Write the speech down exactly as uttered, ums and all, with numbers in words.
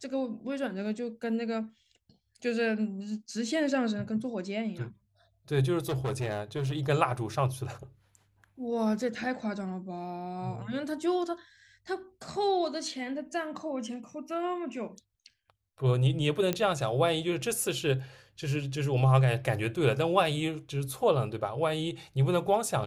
这个微转这个就跟那个就是直线上升，跟坐火箭一对样。对，就是坐火箭，就是一根蜡烛上去的。哇，这也太夸张了吧！嗯，因为他就他他扣我的钱，他这样扣我钱扣这么久。不，你你也不能这样想，万一就是这次是，就是就是我们好像感感觉对了，但万一就是错了，对吧？万一你不能光想